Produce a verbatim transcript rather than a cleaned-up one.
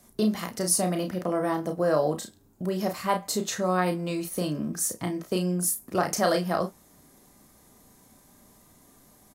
impacted so many people around the world, we have had to try new things, and things like telehealth